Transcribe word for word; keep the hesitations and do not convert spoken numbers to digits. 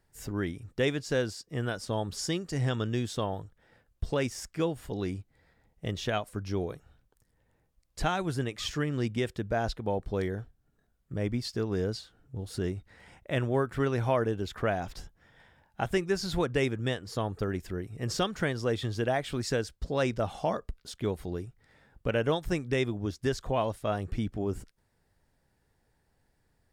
three. David says in that psalm, sing to him a new song, play skillfully, and shout for joy. Ty was an extremely gifted basketball player, maybe still is, we'll see, and worked really hard at his craft. I think this is what David meant in Psalm thirty-three. In some translations, it actually says play the harp skillfully, but I don't think David was disqualifying people with